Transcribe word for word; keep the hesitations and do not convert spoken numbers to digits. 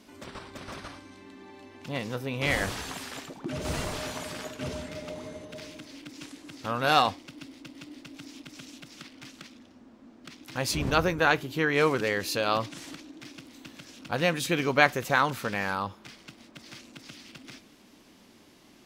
Yeah, nothing here. I don't know. I see nothing that I can carry over there, so... I think I'm just gonna go back to town for now.